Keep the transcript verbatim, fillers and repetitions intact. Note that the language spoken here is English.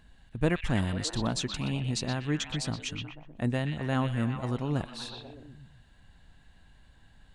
A better plan is to ascertain his average consumption and then allow him a little less.